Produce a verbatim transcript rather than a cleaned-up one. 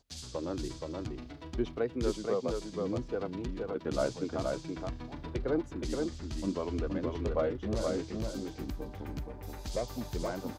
sondern leben, sondern leben. Wir sprechen darüber, was die Therapie heute leisten kann, leisten kann. Die Grenzen, die Grenzen und warum der Mensch dabei immer eine sinnvolle. Lass uns gemeinsam